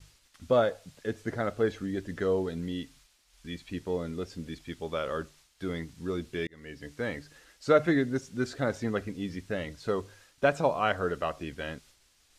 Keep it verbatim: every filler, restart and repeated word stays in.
but it's the kind of place where you get to go and meet these people and listen to these people that are doing really big, amazing things. So I figured this this kind of seemed like an easy thing. So that's how I heard about the event.